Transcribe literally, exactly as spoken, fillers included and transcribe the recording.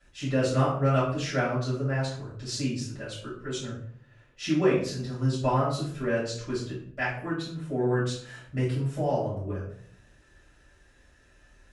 She does not run up the shrouds of the mastwork to seize the desperate prisoner. She waits until his bonds of threads, twisted backwards and forwards, make him fall on the web.